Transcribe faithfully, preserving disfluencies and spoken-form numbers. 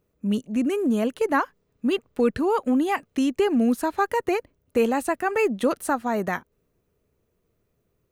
ᱢᱤᱫ ᱫᱤᱱᱤᱧ ᱧᱮᱞ ᱠᱮᱫᱟ ᱢᱤᱫ ᱯᱟᱹᱴᱷᱩᱣᱟᱹ ᱩᱱᱤᱭᱟᱜ ᱛᱤ ᱛᱮ ᱢᱩᱸ ᱥᱟᱯᱷᱟ ᱠᱟᱛᱮᱫ ᱛᱮᱞᱟ ᱥᱟᱠᱟᱢ ᱨᱮᱭ ᱡᱚᱫ ᱥᱟᱯᱷᱟᱭᱮᱫᱟ ᱾